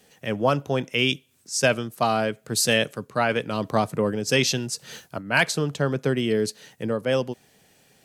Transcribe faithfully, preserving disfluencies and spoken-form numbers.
and one point eight seven five percent for private nonprofit organizations, a maximum term of thirty years, and are available